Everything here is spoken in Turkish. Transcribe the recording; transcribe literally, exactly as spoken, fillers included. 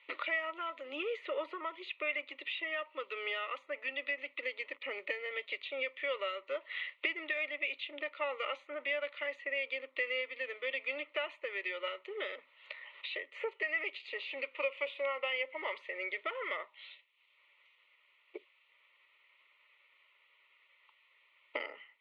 Kayalardı. Niyeyse o zaman hiç böyle gidip şey yapmadım ya. Aslında günübirlik bile gidip hani denemek için yapıyorlardı. Benim de öyle bir içimde kaldı. Aslında bir ara Kayseri'ye gelip deneyebilirim. Böyle günlük ders de veriyorlar değil mi? Şey, sırf denemek için. Şimdi profesyonel ben yapamam senin gibi ama. Hı.